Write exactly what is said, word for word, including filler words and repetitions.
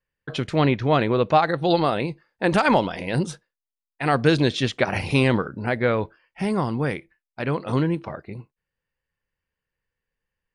March of twenty twenty with a pocket full of money and time on my hands, and our business just got hammered. And I go, hang on, wait, I don't own any parking.